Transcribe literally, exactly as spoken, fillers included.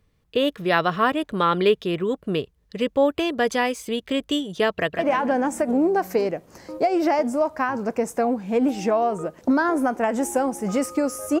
एक व्यावहारिक मामले के रूप में रिपोर्टें बजाय स्वीकृति या प्रकरण. Feriado é na segunda-feira, e aí já é deslocado da questão religiosa, mas na tradição se diz que os